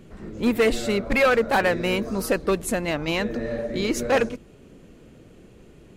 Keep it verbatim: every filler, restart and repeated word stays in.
investir prioritariamente no setor de saneamento e espero que